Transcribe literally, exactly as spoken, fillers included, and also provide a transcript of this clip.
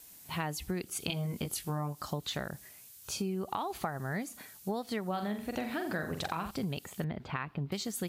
has roots in its rural culture. To all farmers, wolves are well known for their hunger, which often makes them attack and viciously